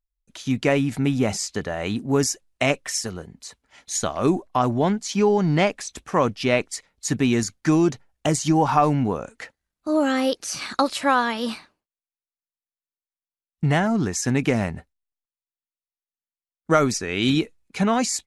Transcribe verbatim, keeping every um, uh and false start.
you gave me yesterday was excellent. So I want your next project to be as good as your homework. All right, I'll try. Now listen again. Rosie, can I